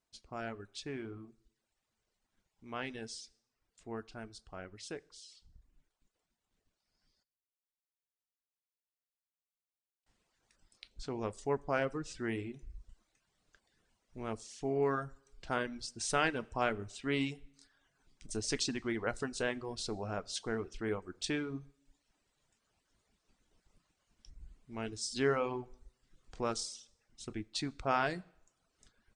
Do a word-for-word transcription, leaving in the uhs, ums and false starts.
pi over two minus four times pi over six. So we'll have four pi over three. We'll have four times the sine of pi over three. It's a sixty degree reference angle, so we'll have square root three over two minus zero plus, this will be two pi